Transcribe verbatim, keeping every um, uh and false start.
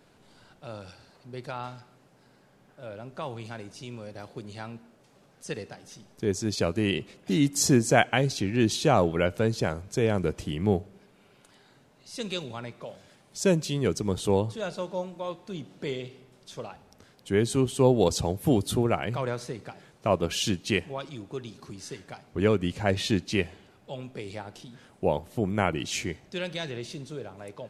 呃，要甲呃，咱教会兄弟姊妹来分享这个代志。这也是小弟第一次在安息日下午来分享这样的题目。圣经有安尼讲，圣经有这么说。主耶稣讲，我对父出来。主耶稣说：“我从父出来，到了世界，到了世界，我又搁离开世界，我又离开世界，往父下去，往父那里去。”对咱今日的信主的人来讲，